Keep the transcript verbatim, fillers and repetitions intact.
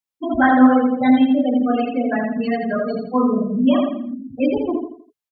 valores realmente del colegio de bachilleres de lo que es hoy en día, es